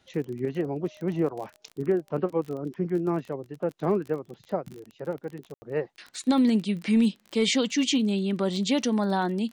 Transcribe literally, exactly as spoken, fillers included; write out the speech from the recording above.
최도 예제 왕부 쉬우지어와 이게 단독으로 안튼균나 샤버디다 장을 잡아도 스차도 싫어 그런 쪽에 스놈링기 비미 개쇼 추치네 임버진제 좀말라니